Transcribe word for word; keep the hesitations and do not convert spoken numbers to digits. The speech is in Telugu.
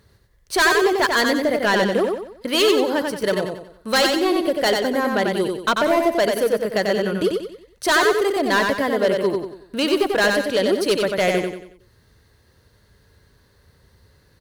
చారులత అనంతర కాలంలో రే ఊహా చిత్రము వైజ్ఞానిక కల్పన మరియు అపరాధ పరిశోధక కథల నుండి చారిత్రక నాటకాల వరకు వివిధ ప్రాజెక్టులను చేపట్టాడు.